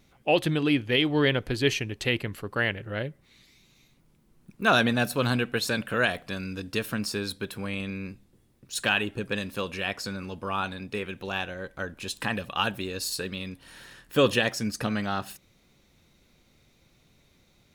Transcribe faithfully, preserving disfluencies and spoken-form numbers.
ultimately they were in a position to take him for granted, right? No, I mean, that's one hundred percent correct. And the differences between Scottie Pippen and Phil Jackson and LeBron and David Blatt are, are just kind of obvious. I mean, Phil Jackson's coming off